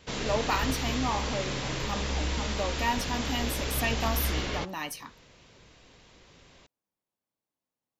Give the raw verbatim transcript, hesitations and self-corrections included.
老闆請我去紅磡紅磡道間餐廳食西多士飲奶茶。